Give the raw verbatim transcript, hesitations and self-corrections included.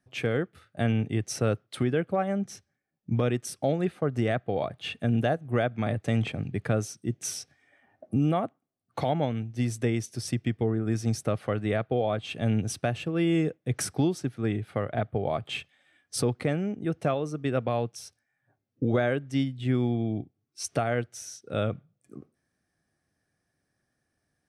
Chirp, and it's a Twitter client, but it's only for the Apple Watch. And that grabbed my attention because it's not common these days to see people releasing stuff for the Apple Watch, and especially exclusively for Apple Watch. So can you tell us a bit about where did you start uh,